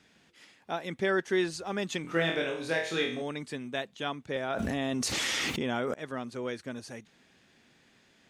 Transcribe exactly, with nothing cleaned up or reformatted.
Uh, Imperatriz, I mentioned Cranbourne. It was actually at Mornington, that jump out, and, you know, everyone's always going to say